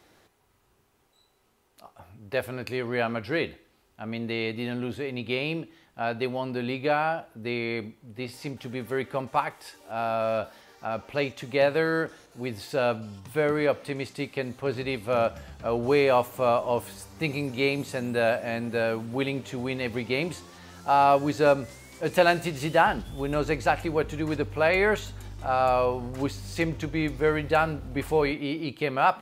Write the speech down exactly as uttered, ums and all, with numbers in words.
Definitely Real Madrid. I mean, they didn't lose any game. Uh, they won the Liga. They, they seem to be very compact, uh, uh, played together with a very optimistic and positive uh, uh, way of, uh, of thinking games and, uh, and uh, willing to win every game. Uh, with um, a talented Zidane, who knows exactly what to do with the players, uh, who seemed to be very done before he, he came up.